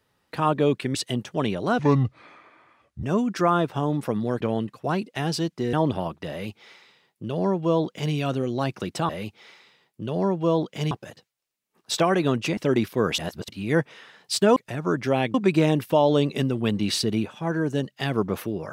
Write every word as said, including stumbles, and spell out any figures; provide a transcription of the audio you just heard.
Chicago commutes in twenty eleven, no drive home from work on quite as it did Groundhog Day, nor will any other likely top day, nor will any top it. Starting on January thirty-first of this year, snow ever dragged began falling in the Windy City harder than ever before.